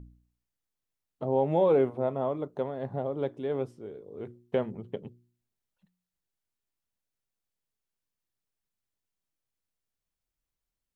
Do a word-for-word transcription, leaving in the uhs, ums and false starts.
هو مقرف، انا هقول لك كمان هقول لك ليه بس. كمل كمل.